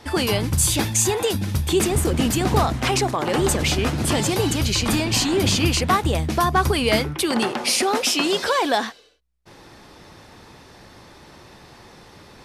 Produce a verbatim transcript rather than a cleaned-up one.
会员抢先订，提前锁定尖货，拍售保留一小时，抢先订截止时间十一月十日十八点。八八会员祝你双十一快乐！